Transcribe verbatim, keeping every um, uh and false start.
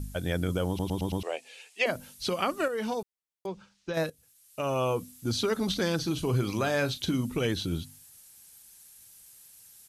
I knew that was, was, was right. Yeah. So I'm very hopeful that uh, the circumstances for his last two places